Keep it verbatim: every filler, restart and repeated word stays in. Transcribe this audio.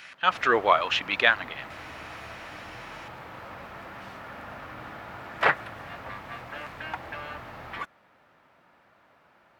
After a while, she began again.